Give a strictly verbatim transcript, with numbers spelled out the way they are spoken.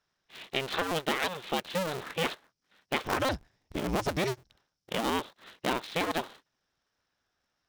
En travl dame for tiden, ja. Ja, for det? Jamen, hvorfor det? Jo, jeg ser det.